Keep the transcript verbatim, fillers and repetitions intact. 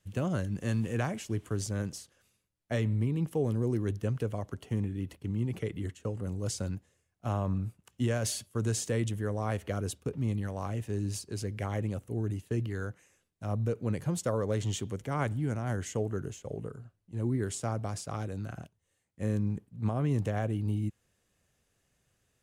done. And it actually presents a meaningful and really redemptive opportunity to communicate to your children, listen, um, yes, for this stage of your life, God has put me in your life as, as a guiding authority figure. Uh, but when it comes to our relationship with God, you and I are shoulder to shoulder. You know, we are side by side in that. And mommy and daddy need